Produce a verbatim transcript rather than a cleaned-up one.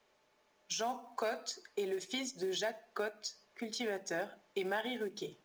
Jean Cot est le fils de Jacques Cot, cultivateur, et Marie Ruquet.